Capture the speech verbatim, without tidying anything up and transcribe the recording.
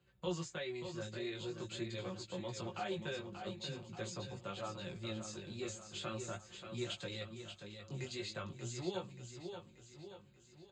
Pozostaje mieć nadzieję, że tu przyjdzie Wam z pomocą, a i te odcinki też są powtarzane, więc jest szansa jeszcze je gdzieś tam złowić.